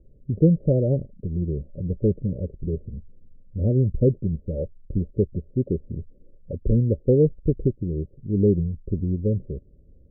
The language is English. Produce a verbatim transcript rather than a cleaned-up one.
He then sought out the leader of the thirteenth expedition, and having pledged himself to strictest secrecy, obtained the fullest particulars relating to the adventure.